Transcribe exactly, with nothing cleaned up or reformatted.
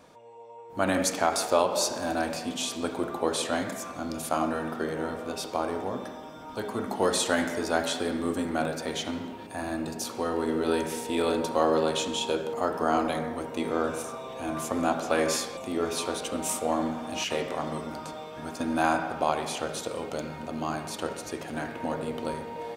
My name is Cass Phelps and I teach Liquid Core Strength. I'm the founder and creator of this body of work. Liquid Core Strength is actually a moving meditation, and it's where we really feel into our relationship, our grounding with the earth. And from that place, the earth starts to inform and shape our movement. Within that, the body starts to open, the mind starts to connect more deeply.